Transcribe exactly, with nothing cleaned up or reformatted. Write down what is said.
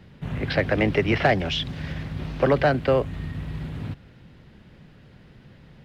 exactamente diez años. Por lo tanto,